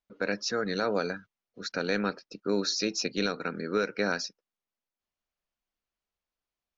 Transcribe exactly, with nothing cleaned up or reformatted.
operatsioonilauale, kus talle eemaldati kõhust seitse kilogrammi võõrkehasid.